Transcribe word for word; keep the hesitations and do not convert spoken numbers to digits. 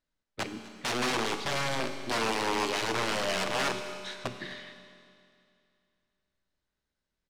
Carne desmechada, de la de arroz.